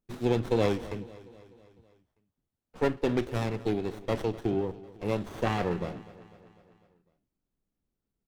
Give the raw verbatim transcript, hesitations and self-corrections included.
insulation, crimp them mechanically with a special tool, and then solder them.